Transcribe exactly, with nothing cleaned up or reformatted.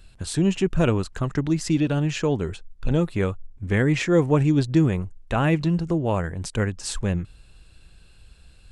As soon as Geppetto was comfortably seated on his shoulders, Pinocchio, very sure of what he was doing, dived into the water and started to swim.